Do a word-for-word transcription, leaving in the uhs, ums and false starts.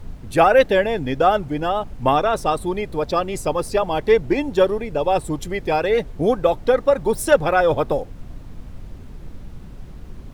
જ્યારે તેણે નિદાન વિના મારા સાસુની ત્વચાની સમસ્યા માટે બિનજરૂરી દવા સૂચવી ત્યારે હું ડૉક્ટર પર ગુસ્સે ભરાયો હતો.